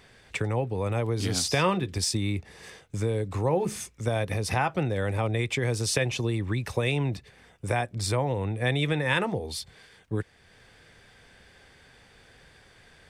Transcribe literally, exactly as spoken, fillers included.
Chernobyl. And I was yes. astounded to see the growth that has happened there and how nature has essentially reclaimed that zone, and even animals were